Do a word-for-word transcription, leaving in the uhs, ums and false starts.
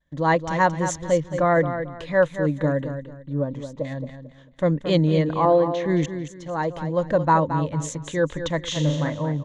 I'd like to have this place guarded, carefully guarded, you understand, from any and all intrusions till I can look about me and secure protection of my own.